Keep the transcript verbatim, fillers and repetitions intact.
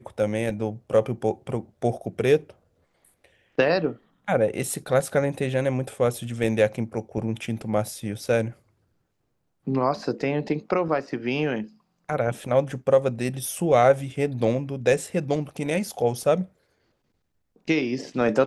também é do próprio po- pro- Porco Preto. Sério? Cara, esse clássico alentejano é muito fácil de vender a quem procura um tinto macio, sério. Nossa, tem, tem que provar esse vinho, hein? Cara, a final de prova dele suave, redondo, desce redondo que nem a Skol, sabe? Que isso, não. Então